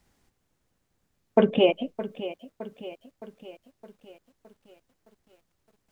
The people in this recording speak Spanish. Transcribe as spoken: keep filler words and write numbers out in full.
¿Por qué? ¿Por qué? ¿Por qué? ¿Por qué? ¿Por qué? ¿Por qué? ¿Por qué? ¿Por qué?